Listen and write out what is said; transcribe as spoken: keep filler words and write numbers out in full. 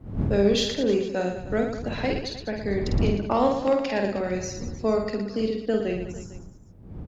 Burj Khalifa broke the height record in all four categories for completed buildings.